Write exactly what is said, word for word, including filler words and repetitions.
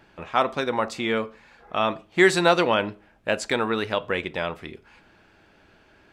on how to play the martillo. Um, here's another one that's going to really help break it down for you.